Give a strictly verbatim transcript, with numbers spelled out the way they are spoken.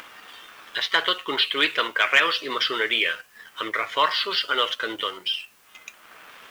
Està tot construït amb carreus i maçoneria, amb reforços en els cantons.